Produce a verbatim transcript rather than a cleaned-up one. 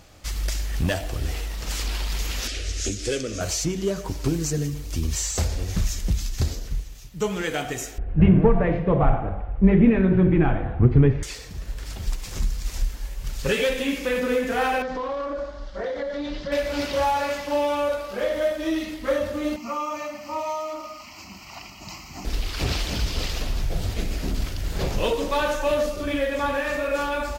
Napoli. Intrăm în Marsilia cu pânzele întinse. Domnule Dantes, din port a ieșit o barcă. Ne vine în întâmpinare. Mulțumesc. Pregătiți pentru intrare în port! Pregătiți pentru intrare în port! Pregătiți pentru intrare în port! Ocupați posturile de manevră!